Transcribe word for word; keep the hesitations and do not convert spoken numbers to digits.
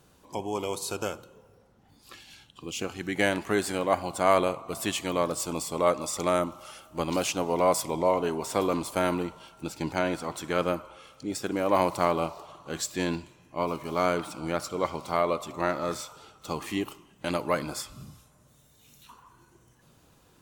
القبول والسداد. So the Shaykh, he began praising Allah Ta'ala, was teaching Allah to send a salat and a salam by the Messenger of Allah Sallallahu Alaihi Wasallam, his family and his companions all together. And he said, may Allah Ta'ala extend all of your lives, and we ask Allah Ta'ala to grant us tawfiq and uprightness.